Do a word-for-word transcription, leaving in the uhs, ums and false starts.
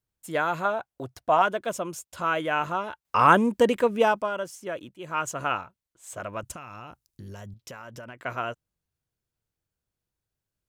अस्याः उत्पादकसंस्थायाः आन्तरिकव्यापारस्य इतिहासः सर्वथा लज्जाजनकः।